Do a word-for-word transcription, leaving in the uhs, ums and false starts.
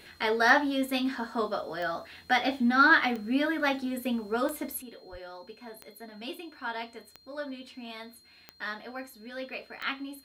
I love using jojoba oil, but if not, I really like using rosehip seed oil because it's an amazing product. It's full of nutrients. Um, it works really great for acne